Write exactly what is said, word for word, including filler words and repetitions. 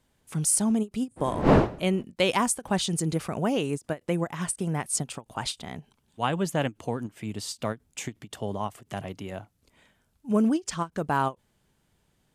from so many people. And they asked the questions in different ways, but they were asking that central question. Why was that important for you to start Truth Be Told off with that idea? When we talk about